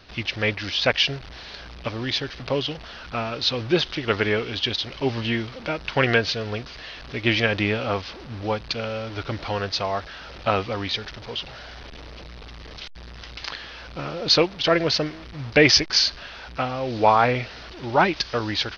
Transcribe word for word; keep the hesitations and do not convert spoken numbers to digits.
each major section of a research proposal. Uh, so this particular video is just an overview, about twenty minutes in length, that gives you an idea of what uh, the components are of a research proposal. Uh, so starting with some basics, uh, why write a research